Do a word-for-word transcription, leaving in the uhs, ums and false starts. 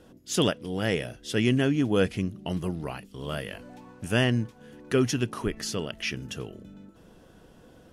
Select Layer so you know you're working on the right layer. Then go to the Quick Selection tool.